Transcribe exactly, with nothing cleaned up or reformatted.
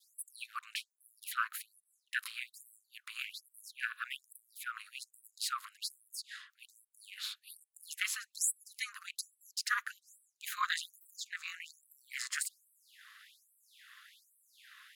You wouldn't flag for W. You'd be, yeah, I mean, family with sovereign reasons. I mean, yes. Is this a thing that we to tackle before there's sort of unity? Is it just